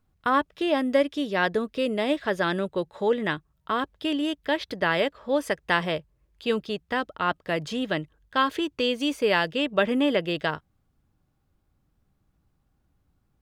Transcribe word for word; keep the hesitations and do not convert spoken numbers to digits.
आपके अंदर की यादों के नए खज़ानों को खोलना आपके लिए कष्टदायक हो सकता है, क्योंकि तब आपका जीवन काफी तेजी से आगे बढ़ने लगेगा।